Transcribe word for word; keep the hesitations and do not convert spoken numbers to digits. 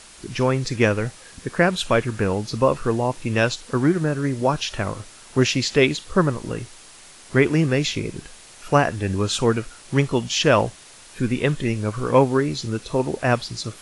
Joined together, the crab spider builds above her lofty nest a rudimentary watchtower, where she stays permanently, greatly emaciated, flattened into a sort of wrinkled shell through the emptying of her ovaries and the total absence of